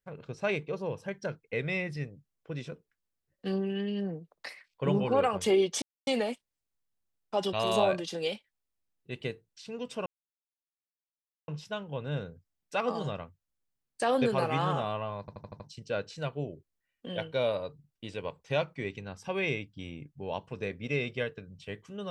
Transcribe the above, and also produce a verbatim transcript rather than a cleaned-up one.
사- 그 사이에 껴서 살짝 애매해진 포지션 음, 그런 걸로 누구랑 약간 제일 친해? 가족 아 구성원들 중에? 이렇게 친구처럼 친한 거는 작은 어, 누나랑 작은 내 바로 밑 누나랑. 누나랑 진짜 친하고 음. 약간 이제 막 대학교 얘기나 사회 얘기 뭐 앞으로 내 미래 얘기할 때는 제일 큰 누나